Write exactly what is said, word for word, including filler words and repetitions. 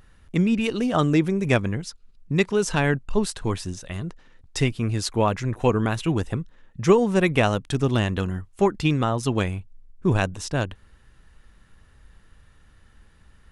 Immediately on leaving the governor's, Nicholas hired post horses and, taking his squadron quartermaster with him, drove at a gallop to the landowner fourteen miles away, who had the stud.